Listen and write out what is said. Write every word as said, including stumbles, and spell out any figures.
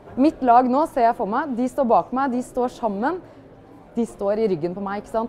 Mitt lag nå ser jeg for meg, de står bak meg, de står sammen, de står i ryggen på meg, ikke sant?